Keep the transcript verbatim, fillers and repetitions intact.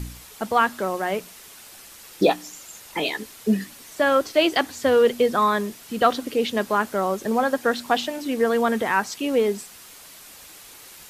a black girl, right? Yes, I am. So today's episode is on the adultification of black girls, and one of the first questions we really wanted to ask you is,